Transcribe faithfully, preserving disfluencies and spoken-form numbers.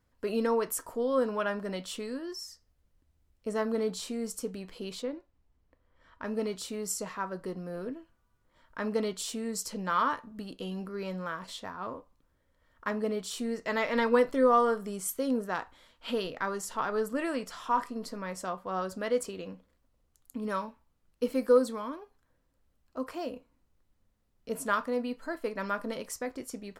But you know what's cool and what I'm going to choose is I'm going to choose to be patient. I'm going to choose to have a good mood. I'm going to choose to not be angry and lash out. I'm going to choose, and I and I went through all of these things that, hey, I was ta- I was literally talking to myself while I was meditating. You know, if it goes wrong, okay. It's not going to be perfect. I'm not going to expect it to be